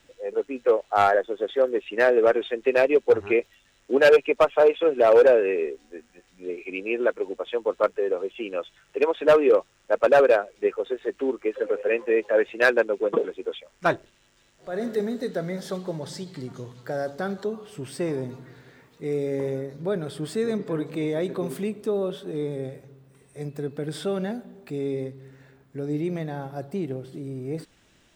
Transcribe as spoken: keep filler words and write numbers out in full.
eh, repito, a la Asociación Vecinal del Barrio Centenario, porque uh-huh. una vez que pasa eso es la hora de, de, de esgrimir la preocupación por parte de los vecinos. Tenemos el audio, la palabra de José Setur, que es el referente de esta vecinal, dando cuenta de la situación. Dale. Aparentemente también son como cíclicos, cada tanto suceden. Eh, bueno, suceden porque hay conflictos eh, entre personas que lo dirimen a, a tiros y es